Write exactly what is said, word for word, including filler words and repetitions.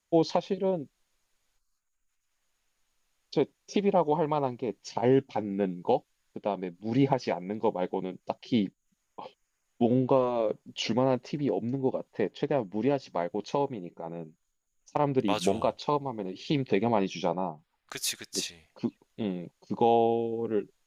뭐 사실은 저 팁이라고 할 만한 게 잘 받는 거, 그다음에 무리하지 않는 거 말고는 딱히 뭔가 줄 만한 팁이 없는 것 같아. 최대한 무리하지 말고 처음이니까는 사람들이 맞아. 뭔가 처음 하면은 힘 되게 많이 주잖아. 그치, 근데 그치. 그, 음, 그거를